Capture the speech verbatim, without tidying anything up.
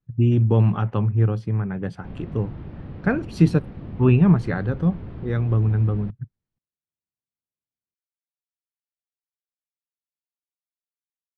Di bom atom Hiroshima Nagasaki tuh, kan sisa puingnya masih ada tuh, yang bangunan-bangunan.